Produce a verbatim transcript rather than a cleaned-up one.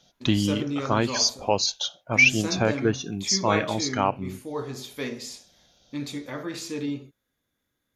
Die Reichspost erschien täglich in zwei Ausgaben.